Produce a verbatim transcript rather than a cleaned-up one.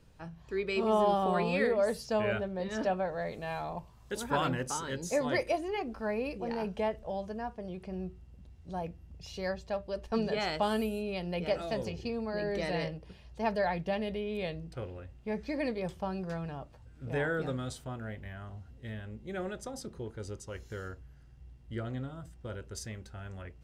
Three babies oh, in four years. You are so yeah. in the midst yeah. of it right now. It's We're fun. It's fun. it's it, like, isn't it great when yeah. they get old enough and you can like share stuff with them that's yes. funny and they yes. get oh, sense of humor and it. they have their identity and totally. You're you're going to be a fun grown up. Yeah. They're yeah. the most fun right now, and you know, and it's also cool because it's like they're young enough, but at the same time like